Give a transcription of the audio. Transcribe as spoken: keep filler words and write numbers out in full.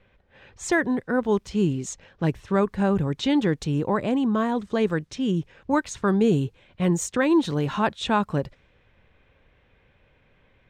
Certain herbal teas, like throat coat or ginger tea or any mild-flavored tea, works for me, and strangely hot chocolate